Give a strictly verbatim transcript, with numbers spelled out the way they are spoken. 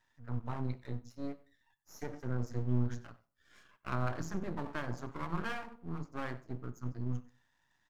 компании ай ти-сектора Соединенных Штатов. эс энд пи болтается около нуля, у нас два и три процента, немножко